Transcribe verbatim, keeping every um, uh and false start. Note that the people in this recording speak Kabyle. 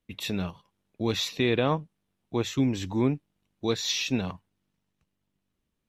yettnaɣ, wa s tira, wa s umezgun, wa s ccna.